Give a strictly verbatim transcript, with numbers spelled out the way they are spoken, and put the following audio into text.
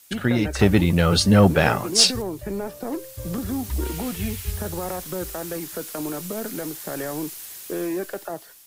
Creativity knows no bounds.